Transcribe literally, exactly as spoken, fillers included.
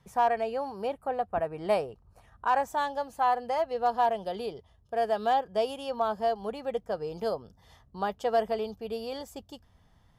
விசாரணையும் மேற்கொள்ளப்படவில்லை. அரசாங்கம் சார்ந்த விவகாரங்களில் பிரதமர் தைரியமாக முடிவெடுக்க வேண்டும். மற்றவர்களின் பிடியில் சிக்கி